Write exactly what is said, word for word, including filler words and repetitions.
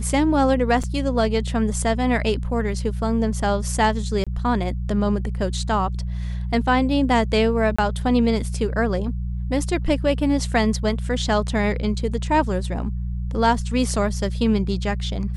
Sam Weller to rescue the luggage from the seven or eight porters who flung themselves savagely upon it the moment the coach stopped, and finding that they were about twenty minutes too early, Mister Pickwick and his friends went for shelter into the traveler's room, the last resource of human dejection.